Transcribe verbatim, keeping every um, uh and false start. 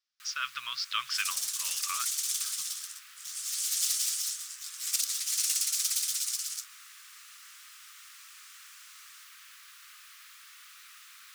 have the most dunks in all, all time.